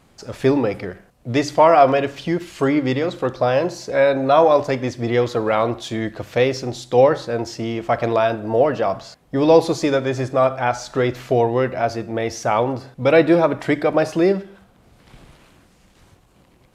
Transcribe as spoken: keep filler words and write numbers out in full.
a filmmaker. This far I've made a few free videos for clients, and now I'll take these videos around to cafes and stores and see if I can land more jobs. You will also see that this is not as straightforward as it may sound, but I do have a trick up my sleeve.